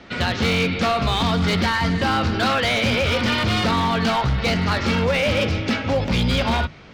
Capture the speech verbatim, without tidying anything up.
J'ai commencé à somnoler quand l'orchestre a joué pour finir en